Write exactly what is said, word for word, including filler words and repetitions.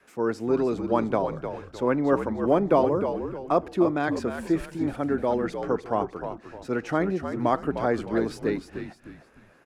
for as little as one dollar. So anywhere from one dollar up to a max of fifteen hundred dollars per property. So they're trying to democratize real estate